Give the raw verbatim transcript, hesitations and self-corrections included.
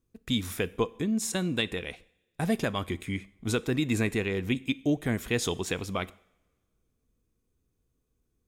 puis vous ne faites pas une scène d'intérêt. Avec la banque Q, vous obtenez des intérêts élevés et aucun frais sur vos services bancaires.